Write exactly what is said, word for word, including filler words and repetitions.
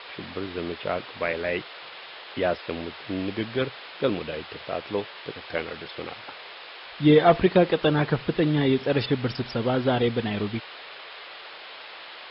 ሽብር ዘመቻ ጉባኤ ላይ ያሰሙት ንግግር ገልሞዳይ ተከታትሎ ተከታዩን አድርሶናል። የአፍሪካ ቀጠና ከፍተኛ የጸረ ሽብር ስብሰባ ዛሬ በናይሮቢ